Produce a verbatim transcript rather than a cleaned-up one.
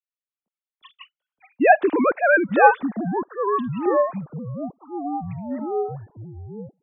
Ya tafi makaranta.